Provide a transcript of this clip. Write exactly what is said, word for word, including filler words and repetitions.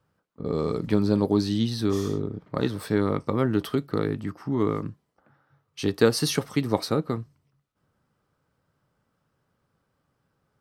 euh, Guns N' Roses, euh, ouais, ils ont fait euh, pas mal de trucs, quoi, et du coup, euh, j'ai été assez surpris de voir ça, quoi.